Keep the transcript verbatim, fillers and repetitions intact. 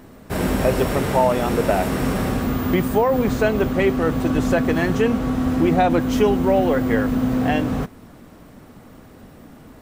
has a print poly on the back. Before we send the paper to the second engine, we have a chilled roller here. And